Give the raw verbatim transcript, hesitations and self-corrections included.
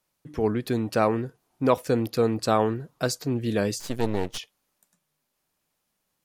pour Luton Town, Northampton Town, Aston Villa et Stevenage.